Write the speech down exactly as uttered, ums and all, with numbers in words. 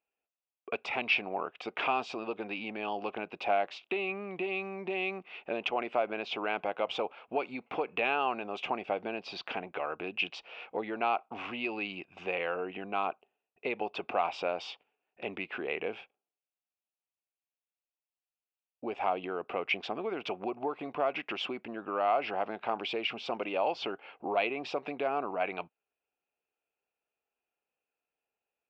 attention work, to constantly looking at the email, looking at the text, ding, ding, ding, and then twenty-five minutes to ramp back up. So what you put down in those twenty-five minutes is kind of garbage. It's, or you're not really there. You're not able to process and be creative with how you're approaching something, whether it's a woodworking project or sweeping your garage or having a conversation with somebody else or writing something down or writing a